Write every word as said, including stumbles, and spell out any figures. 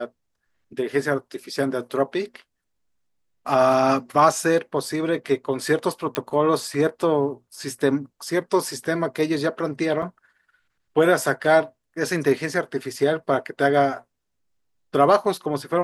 inteligencia artificial de Anthropic, uh, va a ser posible que con ciertos protocolos, cierto sistema, cierto sistema que ellos ya plantearon, pueda sacar esa inteligencia artificial para que te haga trabajos como si fuera